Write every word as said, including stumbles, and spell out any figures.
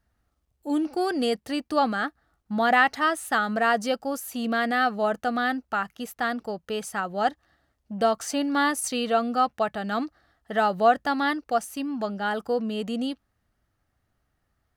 उनको नेतृत्वमा, मराठा साम्राज्यको सिमाना वर्तमान पाकिस्तानको पेसावर, दक्षिणमा श्रीरङ्गपट्टनम र वर्तमान पश्चिम बङ्गालको मेदिनीपट्टमसम्म विस्तारित थियो।